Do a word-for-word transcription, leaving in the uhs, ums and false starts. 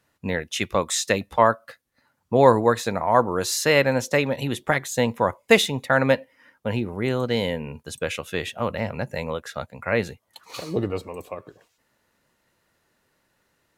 near Cheap State Park. Moore, who works as an arborist, said in a statement he was practicing for a fishing tournament when he reeled in the special fish. Oh, damn, that thing looks fucking crazy. Look at this motherfucker.